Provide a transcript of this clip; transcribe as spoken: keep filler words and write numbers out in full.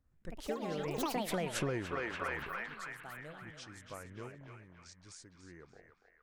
peculiarly flavorful, which is by no means disagreeable.